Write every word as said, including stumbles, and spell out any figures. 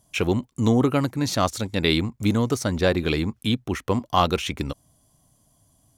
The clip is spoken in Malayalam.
വർഷവും നൂറുകണക്കിന് ശാസ്ത്രജ്ഞരെയും വിനോദസഞ്ചാരികളെയും ഈ പുഷ്പം ആകർഷിക്കുന്നു.